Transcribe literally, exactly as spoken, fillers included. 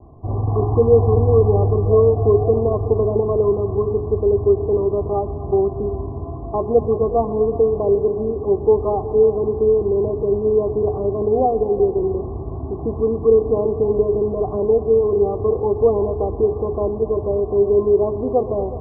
उसके लिए थोड़ी हो यहाँ पर जो क्वेश्चन मैं आपको बताने वाला हूँ ना, वो सबसे पहले क्वेश्चन होगा खास बहुत ही। आपने पूछा था हैंड टैग डाल कर भी ओप्पो का ए वन पे लेना चाहिए या फिर आएगा नहीं आएगा इंडिया के अंदर। इसकी पूरी पूरे चांस इंडिया के अंदर आने के, और यहाँ पर ओप्पो है ना काफ़ी अच्छा काम भी करता है, कहीं कहीं निराश भी करता है।